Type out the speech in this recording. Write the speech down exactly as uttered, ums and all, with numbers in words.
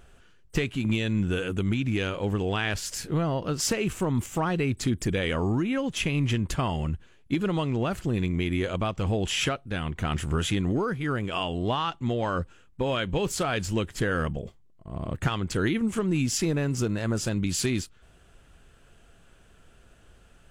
taking in the, the media over the last, well, say from Friday to today, a real change in tone, even among the left-leaning media, about the whole shutdown controversy. And we're hearing a lot more, boy, both sides look terrible, uh, commentary, even from the C N N's and M S N B C's.